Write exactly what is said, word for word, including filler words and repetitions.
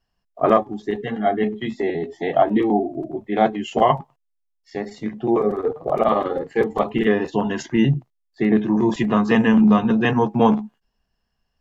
Alors, pour certains, la lecture, c'est, c'est aller au, au- au-delà du soir. C'est surtout, euh, voilà, euh, faire vaquer son esprit. C'est retrouver aussi dans un, dans un autre monde.